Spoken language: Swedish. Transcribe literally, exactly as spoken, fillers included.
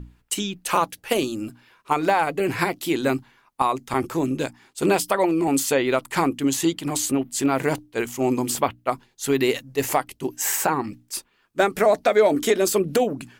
T. Tut Payne. Han lärde den här killen allt han kunde. Så nästa gång någon säger att countrymusiken har snott sina rötter från de svarta så är det de facto sant. Vem pratar vi om? Killen som dog